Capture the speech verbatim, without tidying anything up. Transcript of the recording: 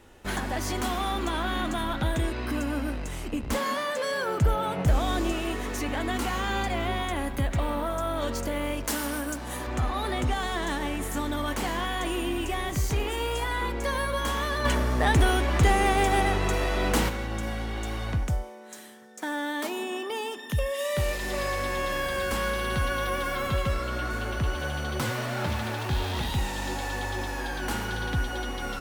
裸足のまま歩く、痛むごとに血が流れて落ちていく。お願い、その若い足跡をたどって会いに来て。